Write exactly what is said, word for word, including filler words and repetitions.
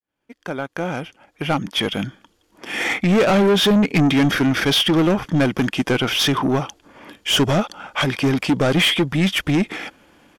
एक कलाकार रामचरण। ये आयोजन Indian film festival of Melbourne की तरफ से हुआ। सुबह हल्की हल्की बारिश के बीच भी